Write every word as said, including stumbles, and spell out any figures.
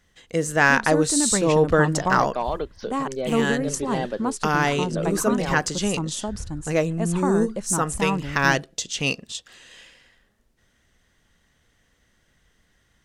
is that I was so burnt out, that, and I knew something had to change. Like I knew something had to change.